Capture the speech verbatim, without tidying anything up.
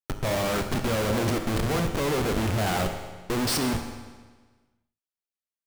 uh, to go, and there's, a, there's one photo that we have where we see